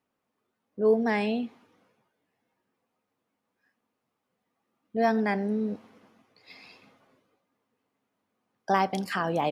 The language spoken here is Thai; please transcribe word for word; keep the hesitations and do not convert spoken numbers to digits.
รู้ไหม เรื่องนั้น กลายเป็นข่าวใหญ่